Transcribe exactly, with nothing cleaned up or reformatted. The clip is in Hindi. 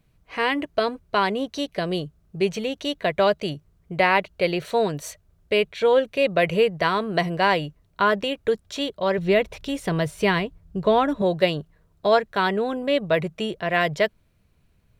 हैंडपंप पानी की कमी, बिजली की कटौती, डैड टेलीफ़ोन्स, पेट्रोल के बढ़े दाम महंगाई, आदि टुच्ची और व्यर्थ की समस्याएं, गौण हो गईं, और कानून में बढ़ती अराजक